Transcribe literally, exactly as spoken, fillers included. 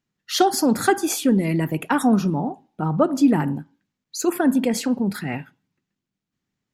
Chanson traditionnelle avec arrangement par Bob Dylan, sauf indication contraire.